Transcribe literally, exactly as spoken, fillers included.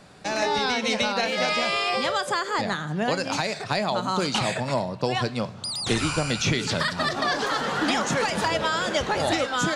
来，弟弟弟弟，大家，你要不要擦汗呐？没关系。还还好，我们对小朋友都很有。北弟他没确诊啊。你有快筛吗？你有快筛吗？